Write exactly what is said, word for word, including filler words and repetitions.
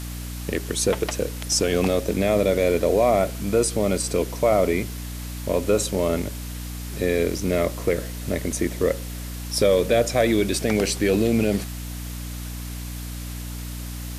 a precipitate. So you'll note that now that I've added a lot, this one is still cloudy, while this one is now clear, and I can see through it. So that's how you would distinguish the aluminum